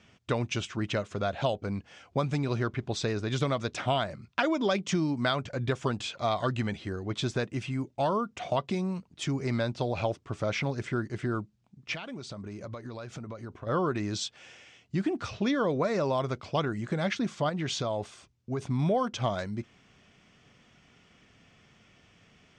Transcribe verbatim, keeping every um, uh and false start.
don't just reach out for that help. And one thing you'll hear people say is they just don't have the time. I would like to mount a different uh, argument here, which is that if you are talking to a mental health professional, if you're if you're chatting with somebody about your life and about your priorities, you can clear away a lot of the clutter. You can actually find yourself with more time.